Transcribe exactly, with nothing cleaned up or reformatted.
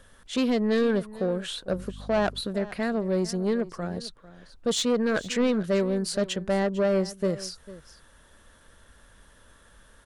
She had known, of course, of the collapse of their cattle-raising enterprise, but she had not dreamed they were in such a bad way as this.